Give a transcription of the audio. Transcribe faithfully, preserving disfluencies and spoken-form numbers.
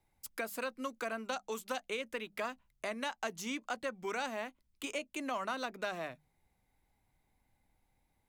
ਕਸਰਤ ਨੂੰ ਕਰਨ ਦਾ ਉਸ ਦਾ ਇਹ ਤਰੀਕਾ ਇੰਨਾ ਅਜੀਬ ਅਤੇ ਬੁਰਾ ਹੈ ਕਿ ਇਹ ਘਿਣਾਉਣਾ ਲੱਗਦਾ ਹੈ।